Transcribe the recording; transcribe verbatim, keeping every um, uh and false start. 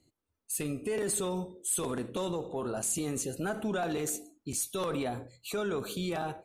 Se interesó sobre todo por las ciencias naturales, historia, geología